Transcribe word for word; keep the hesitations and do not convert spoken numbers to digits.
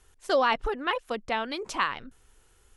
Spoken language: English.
So I put my foot down in time.